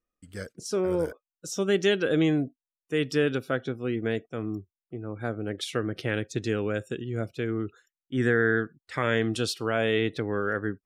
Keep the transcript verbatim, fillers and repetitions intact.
you get. So, so they did, I mean, they did effectively make them, you know, have an extra mechanic to deal with. You have to either time just right, or every